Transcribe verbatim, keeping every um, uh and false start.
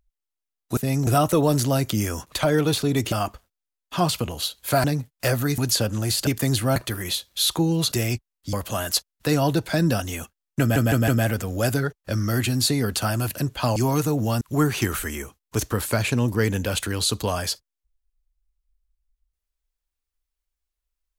Without the ones like you, tirelessly to keep hospitals, family, everything would suddenly keep things right. Factories, schools, day, your plants, they all depend on you. No matter, no, matter, no matter the weather, emergency, or time of and power, you're the one. We're here for you with professional-grade industrial supplies.